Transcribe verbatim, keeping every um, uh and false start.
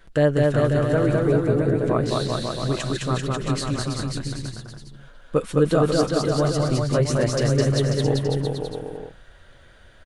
There they found a very broken device, which was travelling peacefully. But for the dust that might have been placed there ten minutes before,